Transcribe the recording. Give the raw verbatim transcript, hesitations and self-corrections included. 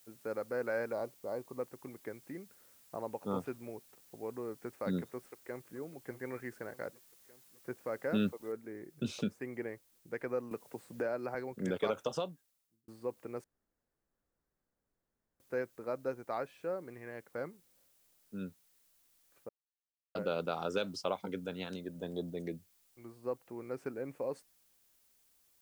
الزرابية العيال العيال العيال كلها بتاكل من الكانتين، انا اه. بقتصد موت. فبقول له بتدفع كام، مم. بتصرف كام في اليوم؟ والكانتين رخيص هناك عادي. بتدفع كام؟ مم. فبيقول لي خمسين جنيه. ده كده الاقتصاد، ده اقل حاجه ممكن ده كده يدفعها. اقتصد. بالظبط. الناس تتغدى تتعشى من هناك، فاهم؟ مم. ده ده عذاب بصراحة، جدا يعني، جدا جدا جدا. بالظبط. والناس الانف اصلا